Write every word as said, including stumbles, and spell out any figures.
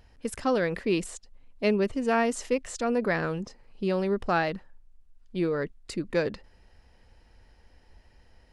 His color increased, and with his eyes fixed on the ground, he only replied, "You are too good."